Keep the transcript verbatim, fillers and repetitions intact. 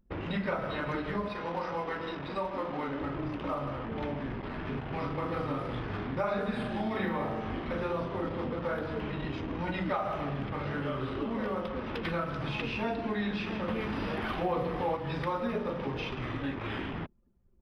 Никак не обойдемся, мы можем обойтись без алкоголя, как ни странно, может показаться. Даже без курева, хотя нас кое-кто пытается убедить, что ну никак мы не проживем без курева, и надо защищать курильщиков. Вот, вот, без воды это точно.